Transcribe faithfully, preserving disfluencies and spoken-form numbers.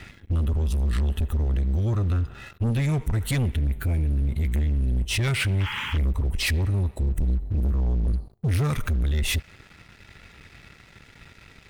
над розово-желтой кровлей города, над ее опрокинутыми каменными и глиняными чашами и вокруг черного купола гроба. Жарко блещет